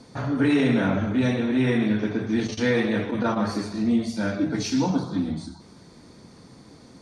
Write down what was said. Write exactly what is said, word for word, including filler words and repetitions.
время, влияние времени, вот это движение, куда мы все стремимся и почему мы стремимся.